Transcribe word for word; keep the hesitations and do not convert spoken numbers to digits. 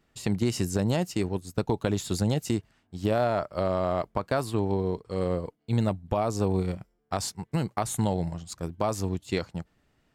семь-десять занятий, вот за такое количество занятий я э, показываю э, именно базовые, ос, ну, основу, можно сказать, базовую технику.